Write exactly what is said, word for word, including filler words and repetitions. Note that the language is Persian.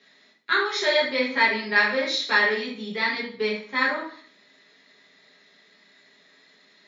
اما شاید بهترین روش برای دیدن بهتر و